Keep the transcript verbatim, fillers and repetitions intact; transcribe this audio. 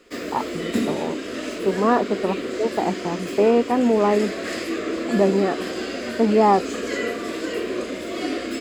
Kak, gitu. Cuma setelah itu ke S M P kan mulai banyak kegiat